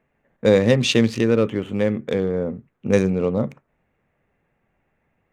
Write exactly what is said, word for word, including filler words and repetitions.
Eee, hem şemsiyeler atıyorsun hem, eee, ne denir ona?